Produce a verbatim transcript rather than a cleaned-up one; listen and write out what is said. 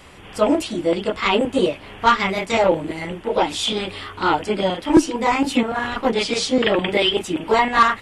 总体的一个盘点，包含了在我们不管是啊、呃、这个通行的安全啦，或者是市容的一个景观啦，